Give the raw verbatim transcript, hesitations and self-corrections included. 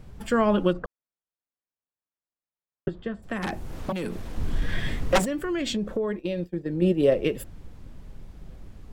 After all, it was, it was just that, new. As information poured in through the media, it